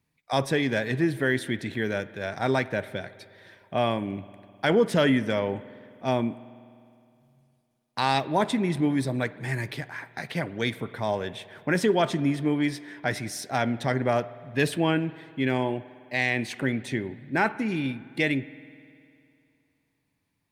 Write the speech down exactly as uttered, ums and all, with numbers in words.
I'll tell you that. It is very sweet to hear that that I like that fact. Um, I will tell you though, um, uh, watching these movies, I'm like, man, I can't, I can't wait for college. When I say watching these movies, I see, s- I'm talking about this one, you know, and Scream two. Not the getting